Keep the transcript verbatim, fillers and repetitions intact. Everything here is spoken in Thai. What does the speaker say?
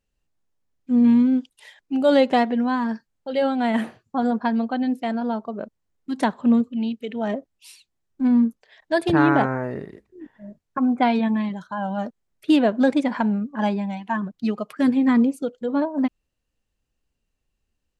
อืมมันก็เลยกลายเป็นว่าเขาเรียกว่าไงอะความสัมพันธ์มันก็แน่นแฟ้นแล้วเราก็แบบรู้จักคนนู้นคนนี้ไปด้วยอืมแล้วทีใช่ นี้แบบทำใจยังไงล่ะคะแบบว่าพี่แบบเลือกที่จะทำอะไรยังไงบ้างแบบอยู่กับเพื่อนให้นานที่สุดหรือว่าอะไร